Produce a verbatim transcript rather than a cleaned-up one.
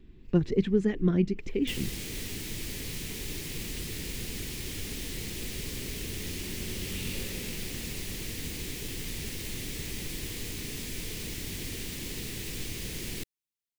But it was at my dictation.